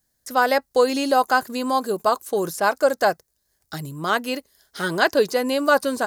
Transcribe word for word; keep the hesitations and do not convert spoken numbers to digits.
वाले पयलीं लोकांक विमो घेवपाक फोर्सार करतात आनी मागीर हांगां थंयचे नेम वाचून सांगतात.